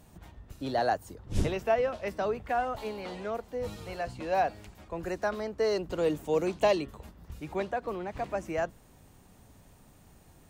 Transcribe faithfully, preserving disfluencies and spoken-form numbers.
y la Lazio. El estadio está ubicado en el norte de la ciudad, concretamente dentro del Foro Itálico, y cuenta con una capacidad